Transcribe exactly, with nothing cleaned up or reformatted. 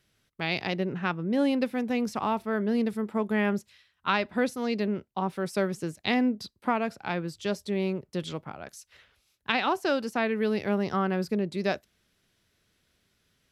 right? I didn't have a million different things to offer, a million different programs. I personally didn't offer services and products. I was just doing digital products. I also decided really early on I was going to do that